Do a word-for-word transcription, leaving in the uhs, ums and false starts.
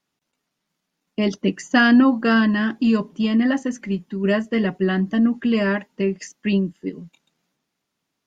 El texano gana y obtiene las escrituras de la planta nuclear de Springfield.